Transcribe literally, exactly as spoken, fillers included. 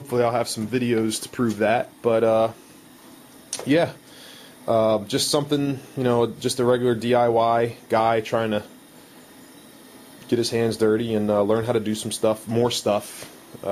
Hopefully I'll have some videos to prove that. But uh, yeah, uh, just something, you know, just a regular D I Y guy trying to get his hands dirty and uh, learn how to do some stuff, more stuff.